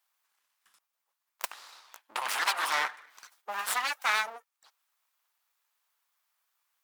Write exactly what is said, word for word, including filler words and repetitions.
Bonjour Laura. Bonjour Ethan.